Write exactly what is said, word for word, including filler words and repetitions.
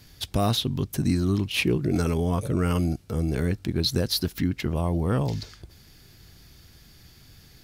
as possible to these little children that are walking around on the earth, because that's the future of our world.